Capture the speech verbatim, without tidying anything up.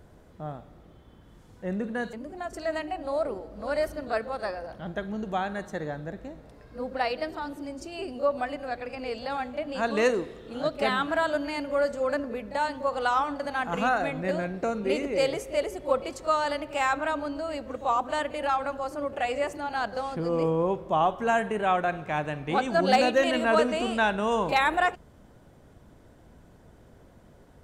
ఎందుకు నచ్చ ఎందుకు నచ్చలేదంటే నోరు నోరు వేసుకుని పడిపోతా కదా. అంతకుముందు బాగా నచ్చారు కదా అందరికి. నువ్వు ఇప్పుడు ఐటమ్ సాంగ్స్ నుంచి ఇంకో మళ్ళీ నువ్వు ఎక్కడికైనా వెళ్ళావంటే లేదు ఇంకో కెమెరాలు ఉన్నాయని కూడా చూడని బిడ్డ ఇంకొక లా ఉంటుంది నా ట్రీట్మెంట్ నీకు తెలిసి తెలిసి కొట్టించుకోవాలని కెమెరా ముందు ఇప్పుడు పాపులారిటీ రావడం కోసం నువ్వు ట్రై చేస్తున్నావు అని అర్థం అవుతుంది. పాపులారిటీ రావడానికి కాదండి, కెమెరా